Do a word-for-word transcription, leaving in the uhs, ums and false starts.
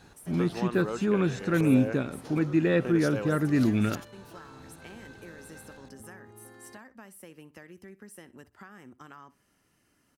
Un'eccitazione stranita, come di lepri al chiaro di luna. Start by saving thirty-three percent with Prime on all